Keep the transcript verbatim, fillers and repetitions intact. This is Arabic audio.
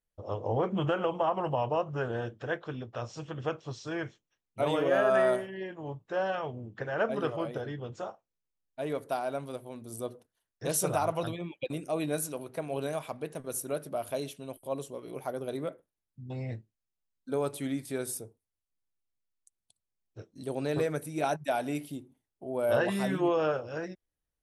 هو ابنه ده اللي هم عملوا مع بعض التراك اللي بتاع الصيف اللي فات في الصيف، اللي هو ايوه، يا ليل وبتاع، وكان اعلان ايوه، فودافون ايوه، تقريبا، صح؟ ايوه، بتاع اعلان فودافون بالظبط. يس، لسه انت عارف برضو مين المغنيين قوي اللي نزل كام اغنيه وحبيتها، بس دلوقتي بقى خايش منه خالص وبقى بيقول حاجات غريبه. مين؟ اللي هو تيوليتي لسه. الاغنيه اللي هي ما تيجي اعدي عليكي و- وحليم. ايوه، ايوه.